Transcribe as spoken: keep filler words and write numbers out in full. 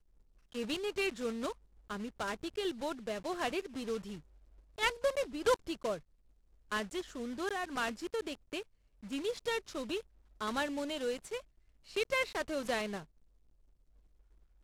ক্যাবিনেটের জন্য আমি পার্টিকেল বোর্ড ব্যবহারের বিরোধী। একদমই বিরক্তিকর! আর যে সুন্দর আর মার্জিত দেখতে জিনিসটার ছবি আমার মনে রয়েছে সেটার সাথেও যায় না।